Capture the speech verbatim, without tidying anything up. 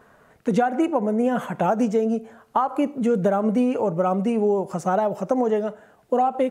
तजारती पाबंदियाँ हटा दी जाएंगी, आपकी जो दरामदी और बरामदी वो खसारा है वो ख़त्म हो जाएगा और आप एक